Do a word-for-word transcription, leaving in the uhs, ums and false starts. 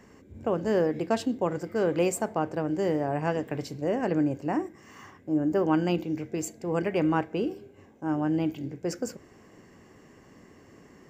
அப்புறம் வந்து டிகாஷன் போடுறதுக்கு லேஸாக பாத்திரம் வந்து அழகாக கிடச்சிது அலுமினியத்தில். இது வந்து one nineteen rupees, two hundred MRP, one nineteen ருபீஸ்க்கு